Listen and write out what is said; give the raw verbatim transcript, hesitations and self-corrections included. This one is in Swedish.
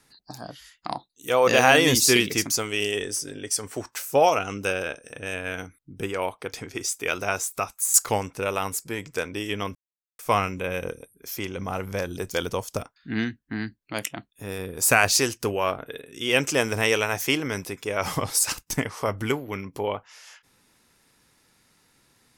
här. Ja. Ja, och det här är ju en stereotyp liksom. Som vi liksom fortfarande eh, bejakar till viss del. Det här stads kontra landsbygden. Det är ju någon fortfarande filmar väldigt, väldigt ofta. Mm, mm, verkligen. Eh, särskilt då, egentligen den här, hela den här filmen tycker jag har satt en schablon på